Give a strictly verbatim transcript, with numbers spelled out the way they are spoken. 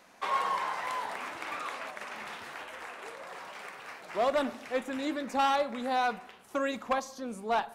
Well then, it's an even tie. We have three questions left.